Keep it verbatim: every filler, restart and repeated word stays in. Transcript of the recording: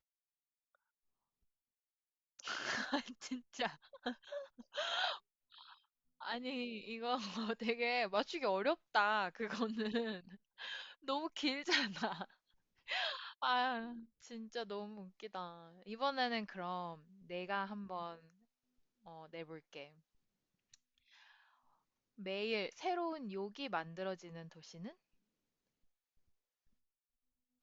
진짜. 아니, 이거 되게 맞추기 어렵다. 그거는. 너무 길잖아. 아, 진짜 너무 웃기다. 이번에는 그럼 내가 한번 어, 내볼게. 매일 새로운 욕이 만들어지는 도시는?